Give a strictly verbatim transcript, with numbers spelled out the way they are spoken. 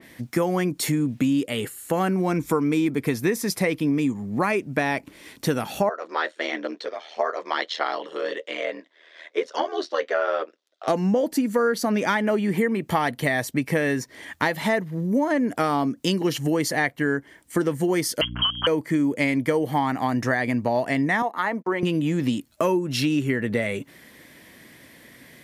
going to be a fun one for me because this is taking me right back to the heart of my fandom, to the heart of my childhood, and it's almost like a a multiverse on the I Know You Hear Me podcast because I've had one um, English voice actor for the voice of Goku and Gohan on Dragon Ball, and now I'm bringing you the O G here today.